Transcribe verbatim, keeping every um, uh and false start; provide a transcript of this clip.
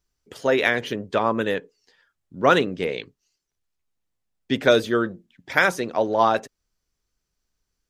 play action dominant running game because you're passing a lot